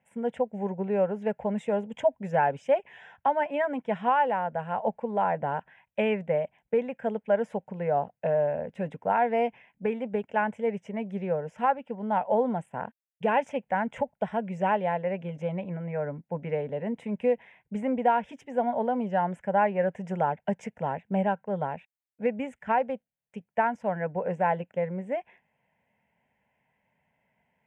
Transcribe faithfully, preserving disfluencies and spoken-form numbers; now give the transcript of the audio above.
aslında çok vurguluyoruz ve konuşuyoruz. Bu çok güzel bir şey. Ama inanın ki hala daha okullarda, evde belli kalıplara sokuluyor e, çocuklar ve belli beklentiler içine giriyoruz. Halbuki bunlar olmasa gerçekten çok daha güzel yerlere geleceğine inanıyorum bu bireylerin. Çünkü bizim bir daha hiçbir zaman olamayacağımız kadar yaratıcılar, açıklar, meraklılar ve biz kaybettikten sonra bu özelliklerimizi